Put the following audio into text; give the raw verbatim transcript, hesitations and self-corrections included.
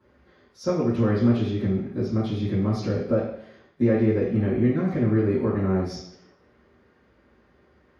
celebratory as much as you can, as much as you can muster it, but the idea that, you know, you're not going to really organize